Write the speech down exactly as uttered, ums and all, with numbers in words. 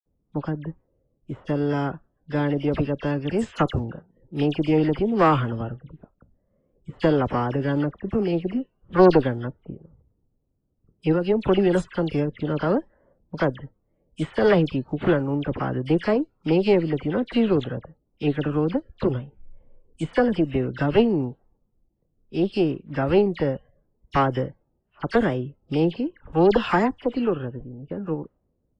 මොකද්ද? ඉස්සල්ලා ගානේදී අපි කතා කරේ සතුන් ගැන. මේකදී ඇවිල්ලා තියෙන වාහන වර්ග ටික. ඉස්සල්ලා පාද ගන්නක් තිබ්බා මේකදී රෝද ගන්නක් තියෙනවා. ඒ වගේම පොඩි වෙනස්කම් ටිකක් තියෙනවා තව. මොකද්ද? ඉස්සල්ලා හිටියේ කුකුලන් උන්ට පාද දෙකයි මේකේ ඇවිල්ලා තියෙනවා ත්‍රිරෝද රථ. ඒකට රෝද තුනයි. ඉස්සල්ලා තිබ්බේ ගවෙන් ඒකේ ගවෙන්ට පාද හතරයි මේකේ රෝද හයක් ඇති ලොරි රථ තියෙනවා. කියන්නේ